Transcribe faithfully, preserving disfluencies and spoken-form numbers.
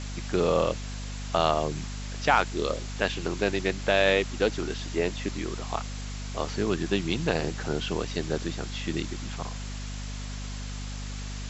一个呃价格，但是能在那边待比较久的时间去旅游的话，啊、呃，所以我觉得云南可能是我现在最想去的一个地方。